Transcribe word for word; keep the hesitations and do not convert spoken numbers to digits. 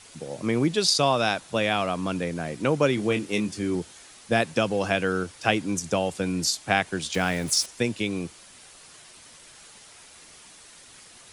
Bowl. I mean, we just saw that play out on Monday night. Nobody went into that doubleheader, Titans, Dolphins, Packers, Giants, thinking